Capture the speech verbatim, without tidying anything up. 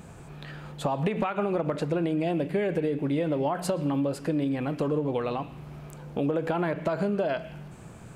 So அப்படி பார்க்கணுங்கிற பட்சத்தில் நீங்கள் இந்த கீழே தெரியக்கூடிய இந்த வாட்ஸ்அப் நம்பர்ஸ்க்கு நீங்கள் என்ன தொடர்பு கொள்ளலாம். உங்களுக்கான தகுந்த